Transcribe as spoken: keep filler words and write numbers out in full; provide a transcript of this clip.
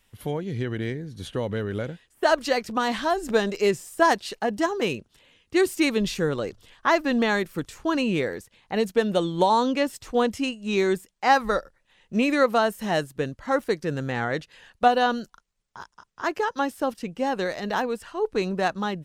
For you, here it is, the Strawberry Letter. Subject, my husband is such a dummy. Dear Stephen Shirley, I've been married for twenty years, and it's been the longest twenty years ever. Neither of us has been perfect in the marriage, but um, I got myself together, and I was hoping that my